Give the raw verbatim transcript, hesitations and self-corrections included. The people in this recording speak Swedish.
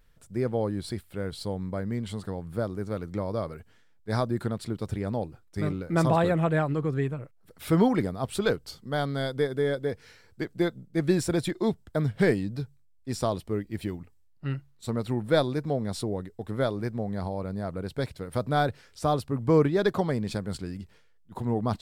Det var ju siffror som Bayern München ska vara väldigt, väldigt glada över. Det hade ju kunnat sluta tre noll till Men, men Bayern hade ändå gått vidare. Förmodligen, absolut. Men det, det, det, det, det, det visades ju upp en höjd i Salzburg i fjol. Mm. Som jag tror väldigt många såg och väldigt många har en jävla respekt för. För att när Salzburg började komma in i Champions League, du kommer ihåg match,